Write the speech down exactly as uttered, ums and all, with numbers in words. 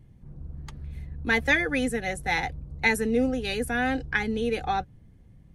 My third reason is that as a new liaison, I needed all